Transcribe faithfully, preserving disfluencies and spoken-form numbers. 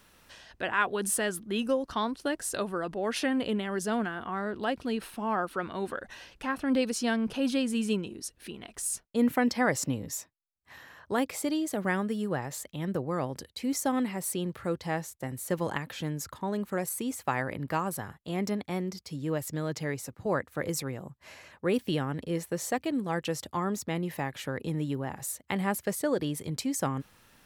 But Atwood says legal conflicts over abortion in Arizona are likely far from over. Catherine Davis-Young, K J Z Z News, Phoenix. In Fronteras News. Like cities around the U S and the world, Tucson has seen protests and civil actions calling for a ceasefire in Gaza and an end to U S military support for Israel. Raytheon is the second largest arms manufacturer in the U S and has facilities in Tucson.